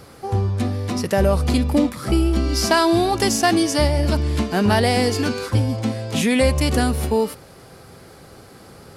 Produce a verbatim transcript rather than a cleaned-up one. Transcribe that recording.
C'est alors qu'il comprit sa honte et sa misère, un malaise le prit, Jules était un faux